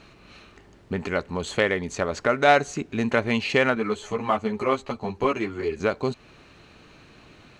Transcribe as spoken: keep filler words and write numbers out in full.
Mentre l'atmosfera iniziava a scaldarsi, l'entrata in scena dello sformato in crosta con Porri e Vezza